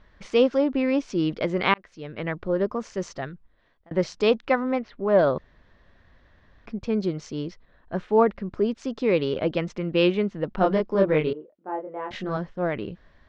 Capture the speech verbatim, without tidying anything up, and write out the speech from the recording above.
safely be received as an axiom in our political system that the state government's will contingencies afford complete security against invasions of the public liberty by the national authority.